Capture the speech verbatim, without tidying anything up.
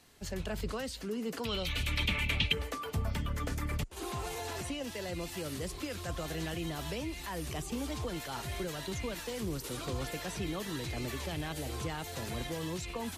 El tráfico es fluido y cómodo. Siente la emoción, despierta tu adrenalina. Ven al Casino de Cuenca. Prueba tu suerte en nuestros juegos de casino, ruleta americana, blackjack, power bonus, con